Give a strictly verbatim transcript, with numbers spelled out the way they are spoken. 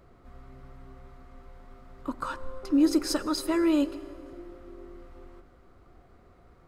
Oh Gott, the music's so atmospheric.